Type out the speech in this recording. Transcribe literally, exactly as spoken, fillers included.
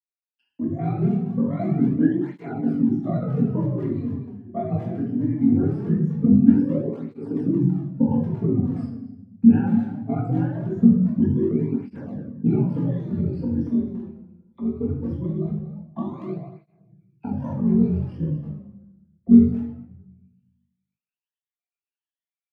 We have provided a great chapter to the startup and corporation by helping the community nurseries from municipal ecosystems for entrepreneurs. Now, on to our episode with the English show. You know, it's obviously, I'm going to put it this way, like, I have a relationship with